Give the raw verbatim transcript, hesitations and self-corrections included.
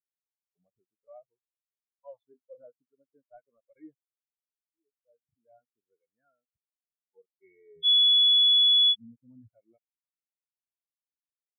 cómo hacer su trabajo. O simplemente me sacan la parrilla. Y estas sí dan sus regañadas, porque no sé manejar la